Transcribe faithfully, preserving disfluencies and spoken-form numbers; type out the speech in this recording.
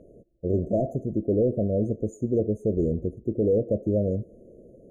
Ringrazio tutti coloro che hanno reso possibile questo evento e tutti coloro che attivamente